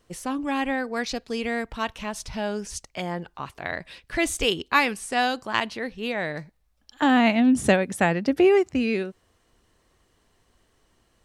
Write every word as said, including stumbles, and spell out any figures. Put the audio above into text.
a songwriter, worship leader, podcast host, and author. Christy, I am so glad you're here. I am so excited to be with you.